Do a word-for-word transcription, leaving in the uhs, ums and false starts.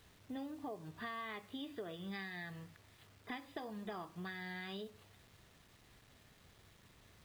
นุ่งห่มผ้าที่สวยงามทัดทรงดอกไม้